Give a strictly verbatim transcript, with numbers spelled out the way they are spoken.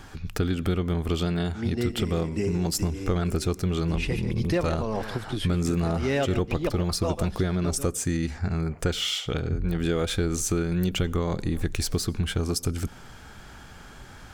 Te liczby robią wrażenie i tu trzeba mocno pamiętać o tym, że no, ta benzyna czy ropa, którą sobie tankujemy na stacji, też nie wzięła się z niczego i w jakiś sposób musiała zostać wy...